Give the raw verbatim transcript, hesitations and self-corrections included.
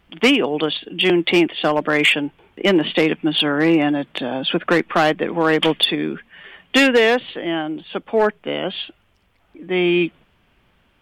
the oldest Juneteenth celebration in the state of Missouri, and it uh, is with great pride that we're able to do this and support this. The